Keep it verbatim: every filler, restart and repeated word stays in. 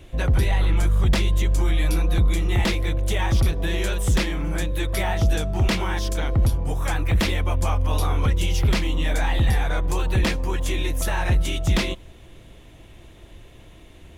Добряли мы худеть и были, но догоняли как тяжко дается им это каждая бумажка. Буханка хлеба пополам, водичка минеральная. Работали в поте лица родителей.